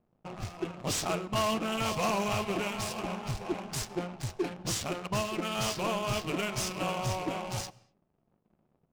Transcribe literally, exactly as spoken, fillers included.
مسلمان با عبدالله مسلمان با عبدالله